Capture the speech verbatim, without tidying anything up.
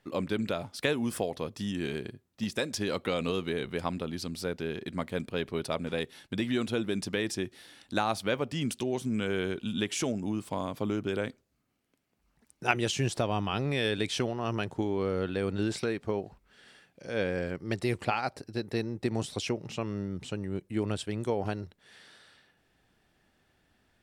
om dem, der skal udfordre, de, de er i stand til at gøre noget ved, ved ham, der ligesom satte et markant præg på etappen i dag. Men det kan vi eventuelt vende tilbage til. Lars, hvad var din store sådan, øh, lektion ude fra, fra løbet i dag? Jamen, jeg synes, der var mange øh, lektioner, man kunne øh, lave nedslag på. Øh, men det er jo klart, den, den demonstration, som, som Jonas Vingegaard, han...